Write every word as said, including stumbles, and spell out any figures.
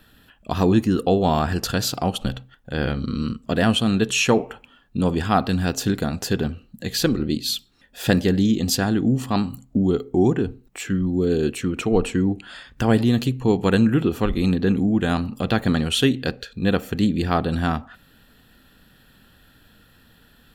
og har udgivet over halvtreds afsnit. Øhm, og det er jo sådan lidt sjovt, når vi har den her tilgang til det. Eksempelvis fandt jeg lige en særlig uge frem, uge otte tyve toogtyve, der var jeg lige at kigge på, hvordan lyttede folk egentlig den uge der, og der kan man jo se, at netop fordi vi har den her